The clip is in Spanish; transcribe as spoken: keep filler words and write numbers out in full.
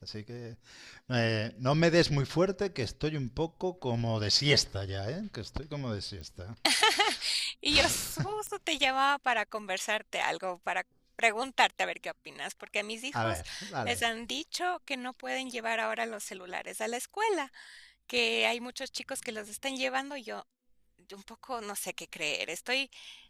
Así que eh, no me des muy fuerte, que estoy un poco como de siesta ya, ¿eh? Que estoy como de siesta. Y yo justo te llamaba para conversarte algo, para preguntarte a ver qué opinas, porque a mis hijos a ver, vale. les han dicho que no pueden llevar ahora los celulares a la escuela, que hay muchos chicos que los están llevando y yo un poco no sé qué creer. Estoy